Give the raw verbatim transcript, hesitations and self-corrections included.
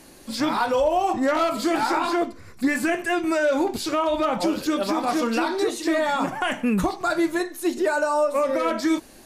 Schub. Hallo? Ja, schub, ja? schub, schub. Wir sind im äh, Hubschrauber. Schub, schub, schub, schub, schon lange nicht mehr. Nein. Guck mal, wie winzig die alle aussehen. Oh Gott, schub.